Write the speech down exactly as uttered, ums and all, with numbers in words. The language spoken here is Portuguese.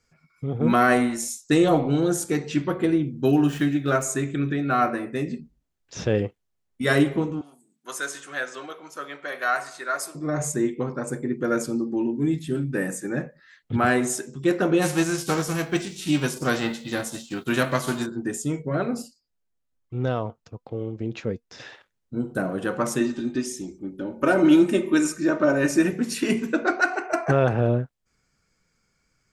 Uhum. Mas tem algumas que é tipo aquele bolo cheio de glacê que não tem nada, entende? Sei. E aí, quando você assiste um resumo, é como se alguém pegasse, tirasse o glacê e cortasse aquele pedacinho do bolo bonitinho e desce, né? Mas, porque também às vezes as histórias são repetitivas pra gente que já assistiu. Tu já passou de trinta e cinco anos? Não, tô com vinte e oito. Então, eu já passei de trinta e cinco. Então, pra mim, tem coisas que já parecem repetidas. Aham.